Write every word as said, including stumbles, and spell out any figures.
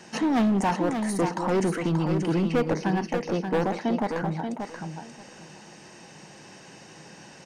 Хэн аян загвар төсөлд хоёр үрхийн нэг нь гэрэнхээ дулаан алдаглыг бууруулахын тулд хамгаална.